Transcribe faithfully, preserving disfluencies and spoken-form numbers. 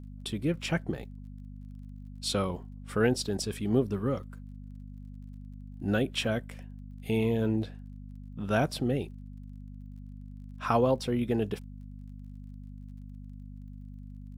to give checkmate. So, for instance, if you move the rook, knight check, and that's mate. How else are you going to defend?